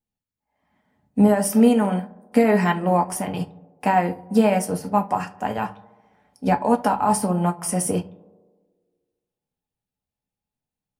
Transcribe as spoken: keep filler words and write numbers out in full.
Myös minun köyhän luokseni käy Jeesus vapahtaja, ja ota asunnoksesi